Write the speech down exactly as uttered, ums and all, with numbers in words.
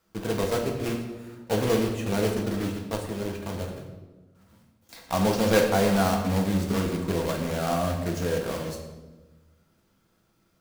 Treba zachytiť, obnoviť čo najviac približiť pasívne štandardy. A možno, že aj na nový zdroj vykurovania, keďže